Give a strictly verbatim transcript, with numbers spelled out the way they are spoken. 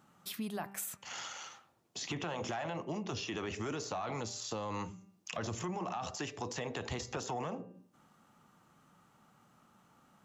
wie Lachs? Es gibt einen kleinen Unterschied, aber ich würde sagen, dass ähm, also fünfundachtzig Prozent der Testpersonen